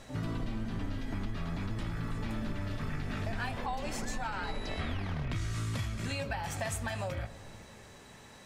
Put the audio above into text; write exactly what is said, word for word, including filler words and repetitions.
I always try. Do your best, that's my motto.